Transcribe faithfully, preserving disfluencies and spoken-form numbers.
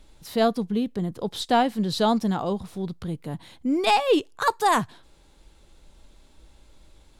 het veld opliep en het opstuivende zand in haar ogen voelde prikken. Nee, Atta!